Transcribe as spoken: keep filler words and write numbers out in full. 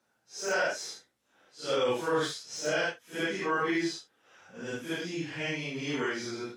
Sets. So first set, fifty burpees, and then fifty hanging knee raises